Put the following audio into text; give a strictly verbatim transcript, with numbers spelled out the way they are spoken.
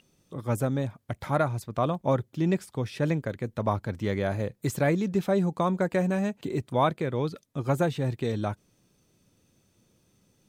गजा में अठारह अस्पतालों और क्लिनिक्स को शेलिंग करके तबाह कर दिया गया है। इस्राएली दिफाई हुकाम का कहना है कि इतवार के रोज गजा शहर के इलाके